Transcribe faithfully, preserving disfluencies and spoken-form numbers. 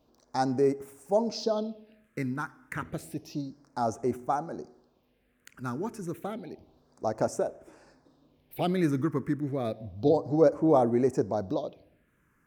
And they function in that capacity as a family. Now, what is a family? Like I said, family is a group of people who are born, who are, who are related by blood.